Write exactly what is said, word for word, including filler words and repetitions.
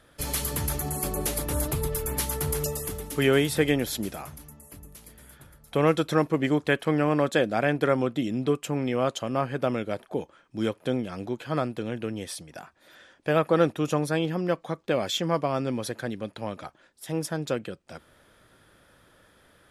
브이오에이 세계뉴스입니다. 도널드 트럼프 미국 대통령은 어제 나렌드라 모디 인도 총리와 전화회담을 갖고 무역 등 양국 현안 등을 논의했습니다. 백악관은 두 정상이 협력 확대와 심화 방안을 모색한 이번 통화가 생산적이었다.